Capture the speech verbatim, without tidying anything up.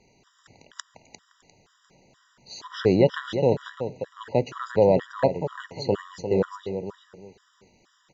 Я хочу говорить, как